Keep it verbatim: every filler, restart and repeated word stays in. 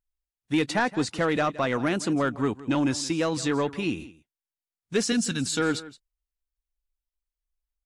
The attack was carried out by a ransomware group known as C L zero P. This incident serves